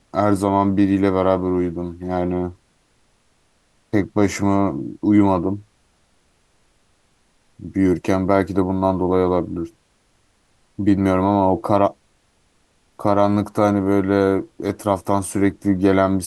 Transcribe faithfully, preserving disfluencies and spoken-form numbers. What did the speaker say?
Her zaman biriyle beraber uyudum. Yani tek başıma uyumadım büyürken. Belki de bundan dolayı olabilir. Bilmiyorum ama o kara karanlıkta hani böyle etraftan sürekli gelen bir